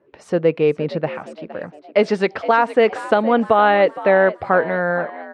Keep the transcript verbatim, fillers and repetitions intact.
so they gave me to the housekeeper. It's just a classic, someone bought their partner